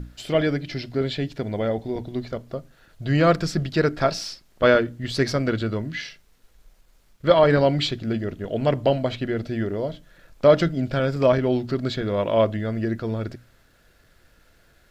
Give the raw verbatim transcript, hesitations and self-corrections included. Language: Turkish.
Avustralya'daki çocukların şey kitabında, bayağı okul okuduğu kitapta. Dünya haritası bir kere ters. Bayağı yüz seksen derece dönmüş. Ve aynalanmış şekilde görünüyor. Onlar bambaşka bir haritayı görüyorlar. Daha çok internete dahil olduklarında şey diyorlar. Aa, dünyanın geri kalan haritası.